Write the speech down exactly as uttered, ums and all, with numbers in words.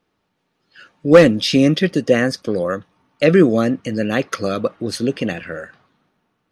When she entered the dance floor, everyone in the nightclub was looking at her.